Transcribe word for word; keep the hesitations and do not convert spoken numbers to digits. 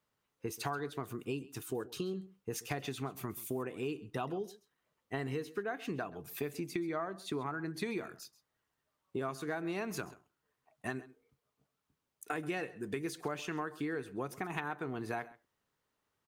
His targets went from eight to fourteen. His catches went from four to eight, doubled. And his production doubled, fifty-two yards to one hundred two yards. He also got in the end zone. And I get it. The biggest question mark here is what's going to happen when Zach